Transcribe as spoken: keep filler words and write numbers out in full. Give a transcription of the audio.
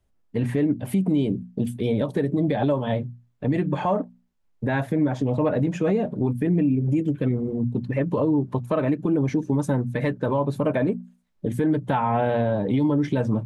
الفيلم في اتنين، الف- يعني اكتر اتنين بيعلقوا معايا: امير البحار، ده فيلم عشان يعتبر قديم شويه، والفيلم الجديد وكان كنت بحبه قوي وبتفرج عليه كل ما اشوفه مثلا في حته بقعد اتفرج عليه، الفيلم بتاع آه، يوم ملوش لازمه.